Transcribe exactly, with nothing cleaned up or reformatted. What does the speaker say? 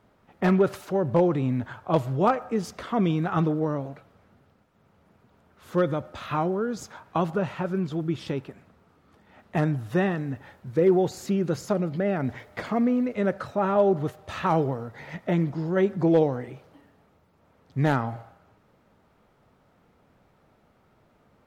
and with foreboding of what is coming on the world. For the powers of the heavens will be shaken, and then they will see the Son of Man coming in a cloud with power and great glory. Now,